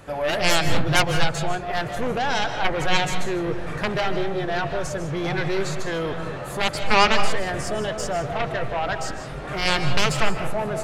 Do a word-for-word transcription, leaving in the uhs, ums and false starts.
And that was excellent. And through that, I was asked to come down to Indianapolis and be introduced to Flex products and Sonex uh, car care products. And based on performance